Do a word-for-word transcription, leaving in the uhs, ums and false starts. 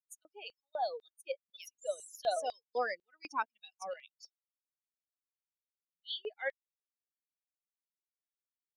Okay, hello. Let's get let's yes. get going. So, so, Lauren, what are we talking about today? All right. We are